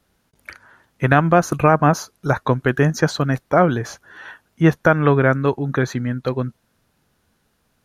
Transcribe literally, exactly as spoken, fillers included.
En ambas ramas las competencias son estables y están logrando un crecimiento continuo.